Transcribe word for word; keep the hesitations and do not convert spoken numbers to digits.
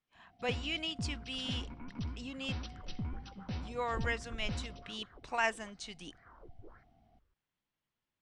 But you need to be, you need your resume to be pleasant to the